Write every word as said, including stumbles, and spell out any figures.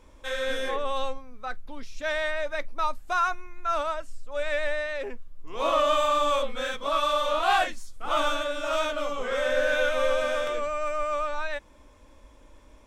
On va coucher avec ma femme un soir. Oh mes boys, à la Noël.